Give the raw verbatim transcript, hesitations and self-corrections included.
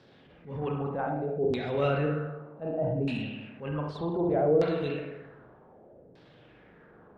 وهو المتعلق بعوارض الأهلية. والمقصود بعوارض